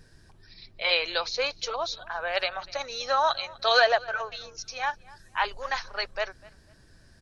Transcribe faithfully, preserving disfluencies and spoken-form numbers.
Eh, los hechos, a ver, hemos tenido en toda la provincia algunas repercusiones